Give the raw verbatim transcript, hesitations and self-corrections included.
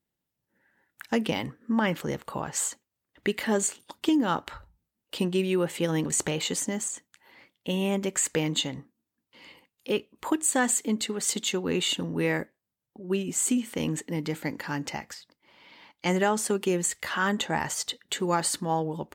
Again, mindfully, of course, because looking up can give you a feeling of spaciousness and expansion. It puts us into a situation where we see things in a different context. And it also gives contrast to our small world